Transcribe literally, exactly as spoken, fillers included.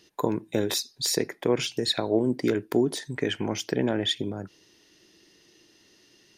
com els sectors de Sagunt i el Puig que es mostren a les imatges.